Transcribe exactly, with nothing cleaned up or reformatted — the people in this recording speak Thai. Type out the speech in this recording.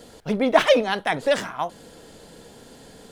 เฮ้ยไม่ได้งานแต่งเสื้อขาว